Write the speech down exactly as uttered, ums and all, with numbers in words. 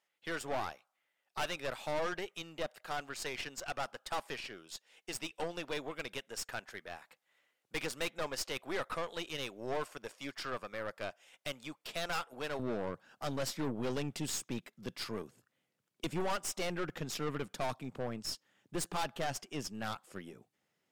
Here's why. I think that hard, in-depth conversations about the tough issues is the only way we're going to get this country back. Because make no mistake, we are currently in a war for the future of America, and you cannot win a war unless you're willing to speak the truth. If you want standard conservative talking points, this podcast is not for you.